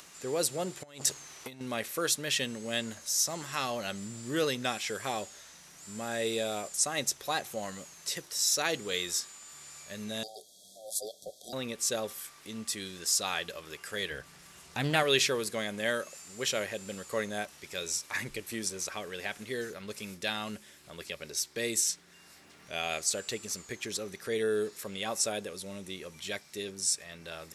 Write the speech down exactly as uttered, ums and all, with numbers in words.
There was one point in my first mission when somehow, and I'm really not sure how, my uh, science platform tipped sideways and then propelling itself into the side of the crater. I'm not really sure what was going on there. Wish I had been recording that because I'm confused as to how it really happened here. I'm looking down, I'm looking up into space. Uh, start taking some pictures of the crater from the outside. That was one of the objectives, and uh,